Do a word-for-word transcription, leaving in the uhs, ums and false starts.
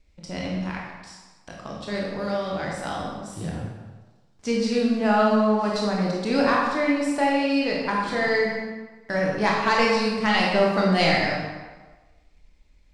to impact the culture, the world, ourselves. Yeah. Did you know what you wanted to do after you studied? After, or yeah, how did you kind of go from there?